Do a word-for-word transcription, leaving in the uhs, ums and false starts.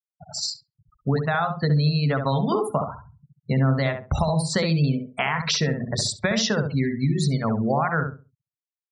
us without the need of a loofah. You know, that pulsating action, especially if you're using a water